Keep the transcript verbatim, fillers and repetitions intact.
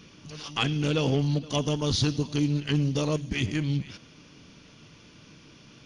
أن لهم قدم صدق عند ربهم